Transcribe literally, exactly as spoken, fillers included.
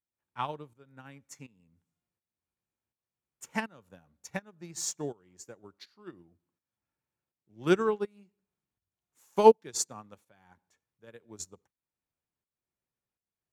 out of the nineteen, ten of them, ten of these stories that were true, literally focused on the fact that it was the